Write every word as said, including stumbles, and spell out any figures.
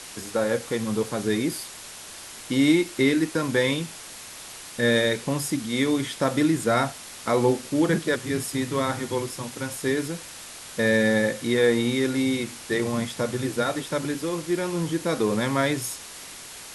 da época, ele mandou fazer isso. E ele também é, conseguiu estabilizar a loucura que havia sido a Revolução Francesa. É, e aí ele deu uma estabilizada, estabilizou virando um ditador, né? Mas